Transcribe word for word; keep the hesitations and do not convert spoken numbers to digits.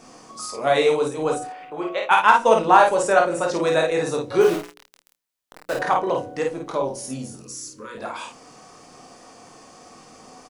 So, right? It was, it was, it, I, I thought life was set up in such a way that it is a good, a couple of difficult seasons, right? Ah.